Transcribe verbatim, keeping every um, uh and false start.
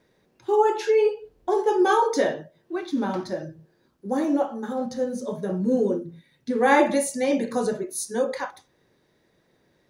Poetry on the mountain. Which mountain? Why not Mountains of the Moon? Derived its name because of its snow-capped